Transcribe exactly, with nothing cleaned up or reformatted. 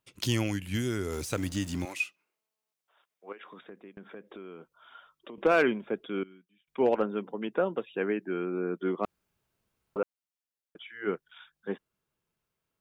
qui ont eu lieu euh, samedi et dimanche. Ouais, je crois que c'était une fête euh, totale, une fête euh, du sport dans un premier temps, parce qu'il y avait de, de grands là-dessus. Euh,